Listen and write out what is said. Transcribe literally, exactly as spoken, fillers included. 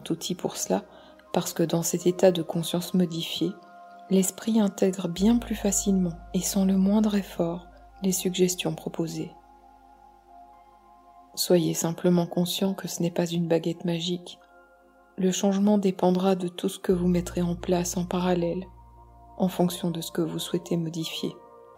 outil pour cela, parce que dans cet état de conscience modifié, l'esprit intègre bien plus facilement et sans le moindre effort les suggestions proposées. Soyez simplement conscient que ce n'est pas une baguette magique. Le changement dépendra de tout ce que vous mettrez en place en parallèle, en fonction de ce que vous souhaitez modifier.